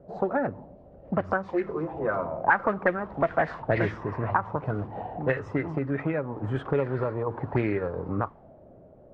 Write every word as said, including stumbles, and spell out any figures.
سؤال بطاش سيد يحيى عفوا كمال بطاش عفوا كمال سيد يحيى jusque là vous avez occupé